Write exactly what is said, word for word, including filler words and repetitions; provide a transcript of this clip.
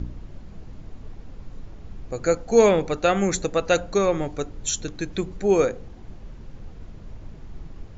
По какому? Потому что по такому, что ты тупой.